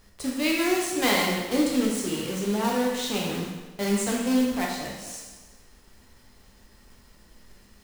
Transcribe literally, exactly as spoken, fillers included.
To vigorous men, intimacy is a matter of shame and something precious.